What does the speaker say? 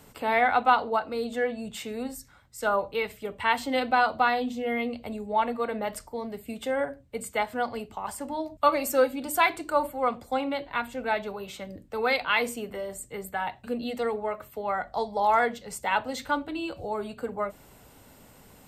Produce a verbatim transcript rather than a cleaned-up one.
care about what major you choose. So if you're passionate about bioengineering and you want to go to med school in the future, it's definitely possible. Okay, so if you decide to go for employment after graduation, the way I see this is that you can either work for a large established company or you could work